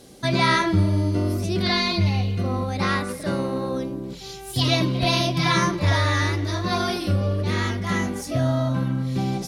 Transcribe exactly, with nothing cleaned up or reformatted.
La música en el corazón, siempre cantando voy una canción.